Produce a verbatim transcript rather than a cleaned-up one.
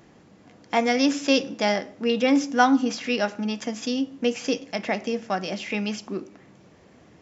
analysts said the region's long history of militancy makes it attractive for the extremist group